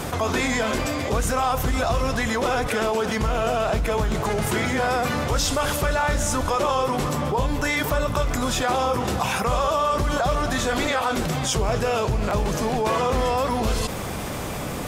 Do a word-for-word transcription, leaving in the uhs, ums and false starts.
قضية وازرع في الأرض لواك ودماءك والكوفية، واشمخ فالعز قراره وامضي فالقتل شعاره، أحرار الأرض جميعا شهداء أو ثوار.